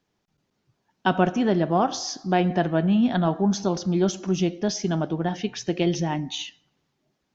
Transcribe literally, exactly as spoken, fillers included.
A partir de llavors, va intervenir en alguns dels millors projectes cinematogràfics d'aquells anys.